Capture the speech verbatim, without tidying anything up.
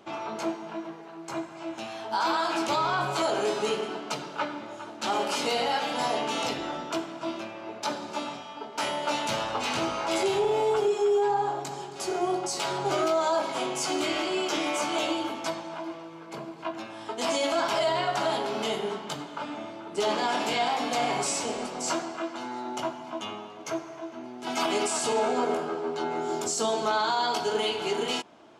Allt var förbi och över. Det jag trott var ett nytt liv, det var över nu, denna hemlöshet. Ett sår som aldrig